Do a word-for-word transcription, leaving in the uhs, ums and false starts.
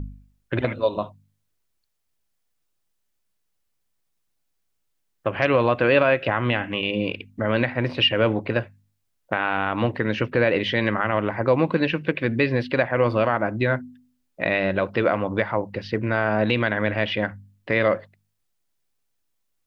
بجد والله. طب حلو والله. طب ايه رايك يا عم، يعني بما ان احنا لسه شباب وكده، فممكن نشوف كده القرشين اللي معانا ولا حاجه، وممكن نشوف فكره بيزنس كده حلوه صغيره على قدنا. آه لو تبقى مربحه وتكسبنا، ليه ما نعملهاش يعني؟ إنت ايه رايك؟